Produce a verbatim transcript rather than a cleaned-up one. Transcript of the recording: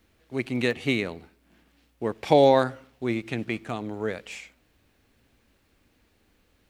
we can get healed. We're poor, we can become rich.